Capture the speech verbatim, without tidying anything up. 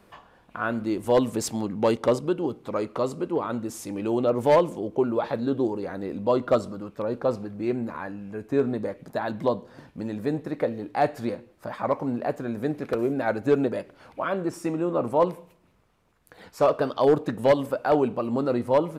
عندي فالف اسمه الباي كاسبيد والتراي كاسبيد، وعندي السيميلونر فالف، وكل واحد له دور. يعني الباي كاسبيد والتراي كاسبيد بيمنع الريتيرن باك بتاع البلد من الفنتريكال للاتريا، فيحركه من الاتريا للفنتريكال ويمنع الريتيرن باك. وعندي السيميلونر فالف سواء كان اورتيك فالف او البلمونري فالف،